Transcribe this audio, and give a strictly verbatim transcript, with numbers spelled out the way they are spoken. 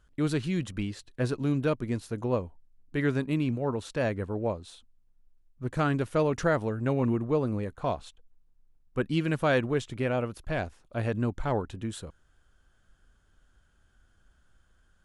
It was a huge beast as it loomed up against the glow, bigger than any mortal stag ever was. The kind of fellow traveler no one would willingly accost. But even if I had wished to get out of its path, I had no power to do so.